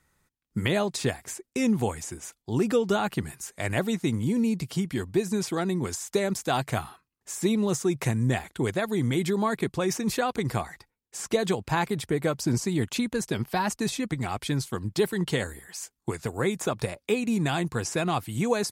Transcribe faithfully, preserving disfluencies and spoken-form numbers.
Mail checks, invoices, legal documents, and everything you need to keep your business running with Stamps dot com. Seamlessly connect with every major marketplace and shopping cart. Schedule package pickups and see your cheapest and fastest shipping options from different carriers. With rates up to eighty-nine percent off U S